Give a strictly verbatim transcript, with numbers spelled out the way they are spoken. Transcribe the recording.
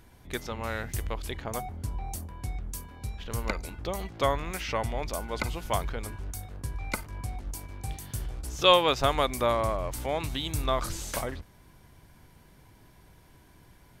Jetzt einmal, die braucht eh keiner. Stellen wir mal runter und dann schauen wir uns an, was wir so fahren können. So, was haben wir denn da? Von Wien nach Salz.